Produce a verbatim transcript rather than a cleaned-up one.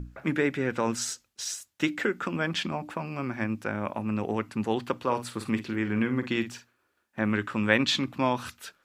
Mein Baby hat als Sticker-Convention angefangen. Wir haben äh, an einem Ort am Voltaplatz, was es mittlerweile nicht mehr gibt, haben wir eine Convention gemacht.